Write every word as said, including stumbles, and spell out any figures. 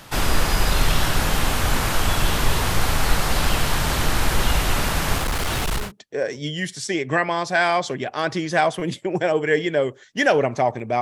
Uh, you used to see at grandma's house or your auntie's house when you went over there, you know, you know what I'm talking about.